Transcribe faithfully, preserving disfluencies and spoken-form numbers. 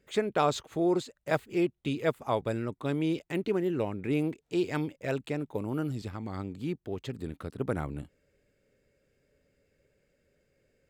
Action task force F A T F آو بین الاقوٲمی anti money laundering A M L کٮ۪ن قونوٗنن ہٕنٛز ہم آہنگی پوچھر دِنہٕ خٲطرٕ بناونہٕ۔